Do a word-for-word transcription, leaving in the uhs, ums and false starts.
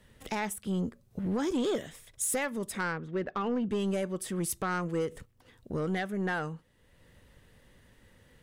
asking, what if, several times, with only being able to respond with, we'll never know.